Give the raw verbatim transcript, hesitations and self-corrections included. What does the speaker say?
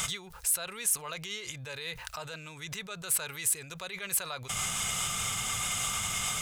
ಇವು ಸರ್ವಿಸ್ ಒಳಗೆಯೇ ಇದ್ದರೆ ಅದನ್ನು ವಿಧಿಬದ್ಧ ಸರ್ವಿಸ್ ಎಂದು ಪರಿಗಣಿಸಲಾಗುತ್ತದೆ.